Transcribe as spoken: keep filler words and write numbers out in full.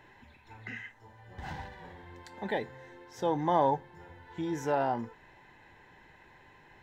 Okay, so Mo, he's um,